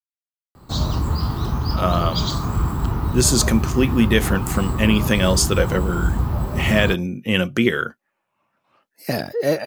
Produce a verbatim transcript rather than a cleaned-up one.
Um, this is completely different from anything else that I've ever had in, in a beer. Yeah.